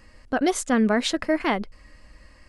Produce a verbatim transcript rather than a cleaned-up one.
But Miss Dunbar shook her head.